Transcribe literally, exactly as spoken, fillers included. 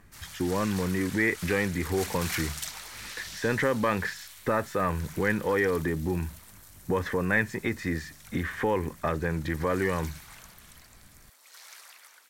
to one money wey join the whole country. Central bank starts am when oil dey boom, but for nineteen eighties e fall as dem devalue am.